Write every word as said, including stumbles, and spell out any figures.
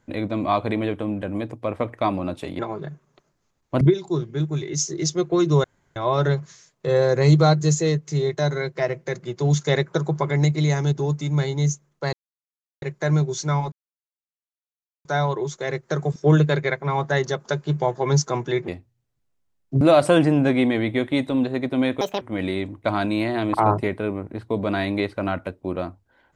एकदम आखिरी में जब तुम इंटर में, तो परफेक्ट काम होना चाहिए। ना हो जाए। मतलब बिल्कुल बिल्कुल, इस इसमें कोई दो है। और अ, रही बात जैसे थिएटर कैरेक्टर की, तो उस कैरेक्टर को पकड़ने के लिए हमें दो तीन महीने पहले कैरेक्टर में घुसना होता है और उस कैरेक्टर को होल्ड करके रखना होता है जब तक कि परफॉर्मेंस कंप्लीट। ये मतलब असल जिंदगी में भी, क्योंकि तुम जैसे कि तुम्हें कोई स्क्रिप्ट मिली, कहानी है, हम इसको हाँ थिएटर इसको बनाएंगे, इसका नाटक पूरा,